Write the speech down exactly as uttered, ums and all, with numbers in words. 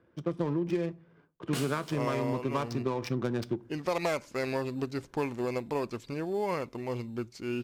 Czy to są ludzie, którzy raczej а, mają motywację ну, do osiągania sukcesu? Информация может быть использована против него, это может быть